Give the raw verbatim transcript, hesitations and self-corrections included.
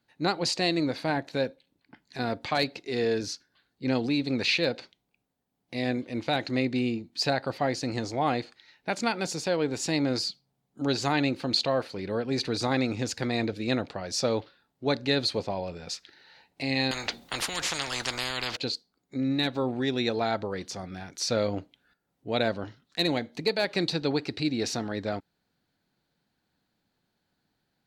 Notwithstanding the fact that uh, Pike is, you know, leaving the ship and, in fact, maybe sacrificing his life, that's not necessarily the same as resigning from Starfleet, or at least resigning his command of the Enterprise. So what gives with all of this? And unfortunately, the narrative just never really elaborates on that. So whatever. Anyway, to get back into the Wikipedia summary, though.